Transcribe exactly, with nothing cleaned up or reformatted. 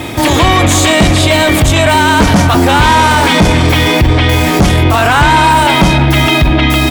Лучше, чем вчера, пока пора